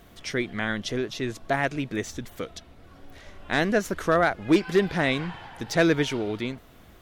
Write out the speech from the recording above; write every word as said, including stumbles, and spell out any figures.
to treat Marin Cilic's badly blistered foot. And as the Croat wept in pain, the televisual audience